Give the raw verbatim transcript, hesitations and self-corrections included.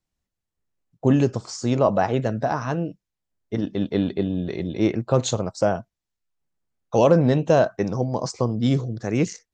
كل تفصيله، بعيدا بقى عن ال ال ال ال ال ايه الكالتشر نفسها. حوار ان انت ان هم اصلا ليهم تاريخ،